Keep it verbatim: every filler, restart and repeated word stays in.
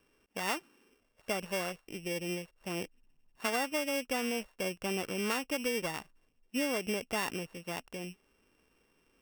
"Well," said Horace, evading this point, "however they've done this, they've done it remarkably well. You'll admit that, Missus Upton."